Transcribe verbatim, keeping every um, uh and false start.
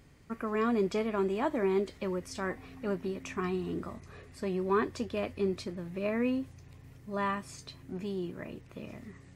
work around and did it on the other end, it would start, it would be a triangle. So you want to get into the very last V right there.